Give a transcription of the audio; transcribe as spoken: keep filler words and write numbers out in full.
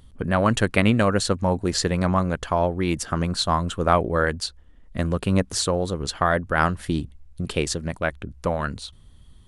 But no one took any notice of Mowgli sitting among the tall reeds humming songs without words, and looking at the soles of his hard brown feet in case of neglected thorns.